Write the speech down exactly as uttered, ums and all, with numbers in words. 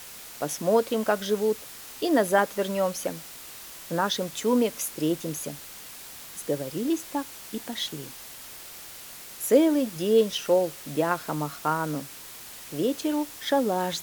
посмотрим, как живут, и назад вернемся. В нашем чуме встретимся». Сговорились так и пошли. Целый день шел Дяха Махану. К вечеру шалаш